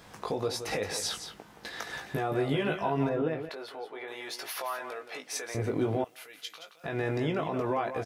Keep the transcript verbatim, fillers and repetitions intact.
call this test. Now the unit on their left is what we're going to use to find the repeat settings that we want for each clip, and then the unit on the right is